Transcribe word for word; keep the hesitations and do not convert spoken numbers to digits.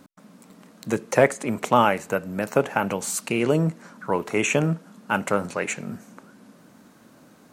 The text implies that method handles scaling, rotation, and translation.